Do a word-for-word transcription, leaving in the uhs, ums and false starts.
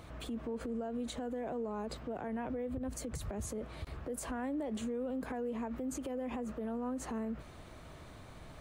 people who love each other a lot but are not brave enough to express it. The time that Drew and Carly have been together has been a long time,